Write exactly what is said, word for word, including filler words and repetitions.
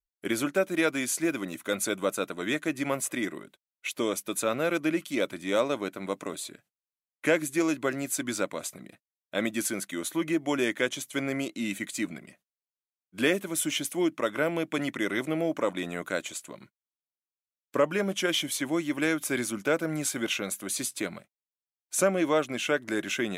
Результаты ряда исследований в конце двадцатого века демонстрируют, что стационары далеки от идеала в этом вопросе. Как сделать больницы безопасными, а медицинские услуги более качественными и эффективными? Для этого существуют программы по непрерывному управлению качеством. Проблемы чаще всего являются результатом несовершенства системы. Самый важный шаг для решения